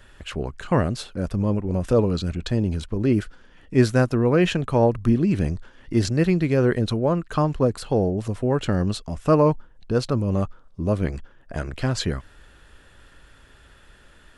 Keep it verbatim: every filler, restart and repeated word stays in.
actual occurrence at the moment when Othello is entertaining his belief, is that the relation called believing is knitting together into one complex whole the four terms Othello, Desdemona, loving, and Cassio.